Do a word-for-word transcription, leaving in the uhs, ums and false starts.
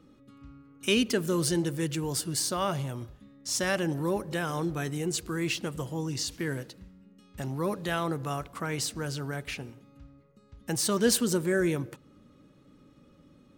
Eight of those individuals who saw him sat and wrote down by the inspiration of the Holy Spirit and wrote down about Christ's resurrection. And so this was a very important